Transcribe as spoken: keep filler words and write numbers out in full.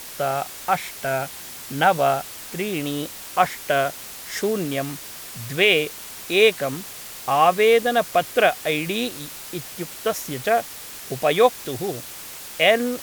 सप्त अष्ट नव त्रीणि अष्ट शून्यं द्वे एकम् आवेदनपत्र ऐडी इत्युक्तस्य च उपयोक्तुः एन्